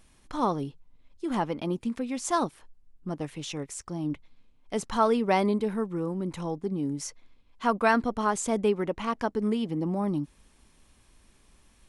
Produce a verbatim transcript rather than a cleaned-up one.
"Polly, you haven't anything for yourself," Mother Fisher exclaimed, as Polly ran into her room and told the news, how Grandpapa said they were to pack up and leave in the morning.